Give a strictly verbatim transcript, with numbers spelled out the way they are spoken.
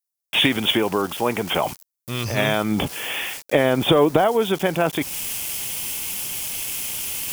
Steven Spielberg's Lincoln film. Mm-hmm. And and so that was a fantastic